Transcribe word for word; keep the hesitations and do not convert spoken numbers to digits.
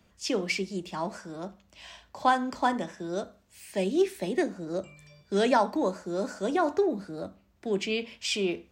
就是一条河，宽宽的河，肥肥的鹅。鹅要过河，河要渡河，不知是